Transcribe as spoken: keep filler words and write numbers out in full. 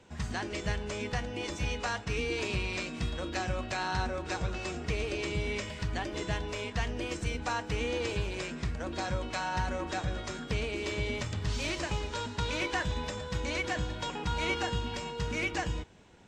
Dani dani dani sifati roka roka roka ulti Dani dani dani sifati roka roka roka ulti Itat itat itat itat itat